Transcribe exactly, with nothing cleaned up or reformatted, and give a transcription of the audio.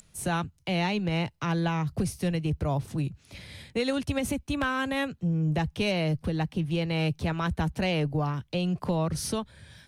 è, ahimè, alla questione dei profughi. Nelle ultime settimane, da che quella che viene chiamata tregua è in corso,